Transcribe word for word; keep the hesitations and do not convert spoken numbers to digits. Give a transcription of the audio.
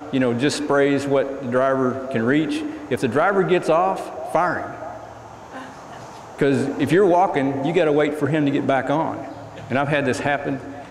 you know, just sprays what the driver can reach. If the driver gets off, fire him. Because if you're walking, you got to wait for him to get back on. And I've had this happen